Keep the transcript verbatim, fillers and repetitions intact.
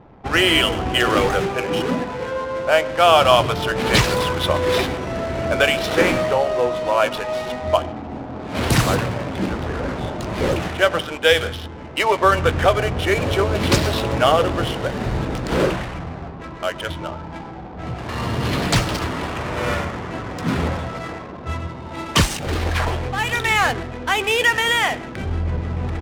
Real hero to finish it. Thank God Officer Jacobs was on the scene, and that he saved all those lives in spite of Spider-Man's interference. Jefferson Davis, you have earned the coveted J. Jonah Jameson nod of respect. I just nodded. Spider-Man! I need a minute!